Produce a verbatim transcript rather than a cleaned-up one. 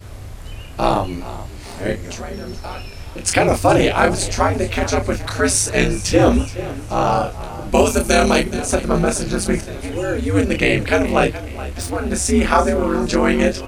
Um, it's kind of funny. I was trying to catch up with Chris and Tim. Uh, both of them, I sent them a message this week. Where are you in the game? Kind of like, just wanted to see how they were enjoying it.